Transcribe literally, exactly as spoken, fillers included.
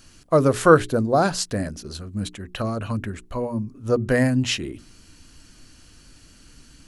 are the first and last stanzas of Mister Todd Hunter's poem, The Banshee.